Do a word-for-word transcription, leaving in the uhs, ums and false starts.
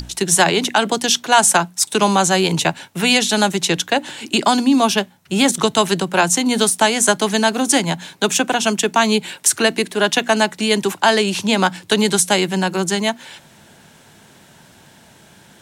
tych zajęć, albo też klasa, z którą ma zajęcia, wyjeżdża na wycieczkę i on, mimo że jest gotowy do pracy, nie dostaje za to wynagrodzenia. No przepraszam, czy pani w sklepie, która czeka na klientów, ale ich nie ma, to nie dostaje wynagrodzenia?